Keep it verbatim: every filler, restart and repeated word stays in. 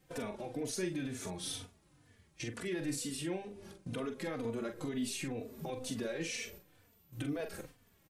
En Conseil de défense, j'ai pris la décision, dans le cadre de la coalition anti-Daesh, de mettre